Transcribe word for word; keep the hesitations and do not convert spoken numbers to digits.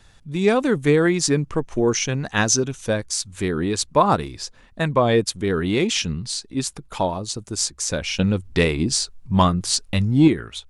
The other varies in proportion as it affects various bodies, and by its variations is the cause of the succession of days, months, and years.